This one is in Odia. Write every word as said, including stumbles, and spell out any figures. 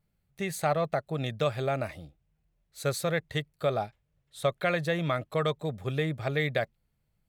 ରାତି ସାର ତାକୁ ନିଦ ହେଲା ନାହିଁ, ଶେଷରେ ଠିକ୍ କଲା, ସକାଳେ ଯାଇ ମାଙ୍କଡ଼କୁ ଭୁଲେଇ ଭାଲେଇ ଡା